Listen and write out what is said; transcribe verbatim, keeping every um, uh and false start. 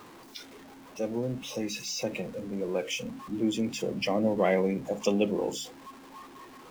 Devlin placed second in the election, losing to John O'Reilly of the Liberals.